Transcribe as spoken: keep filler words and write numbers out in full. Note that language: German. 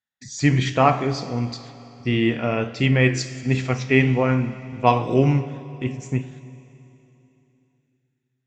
ziemlich stark ist und die, äh, Teammates nicht verstehen wollen, warum ich es nicht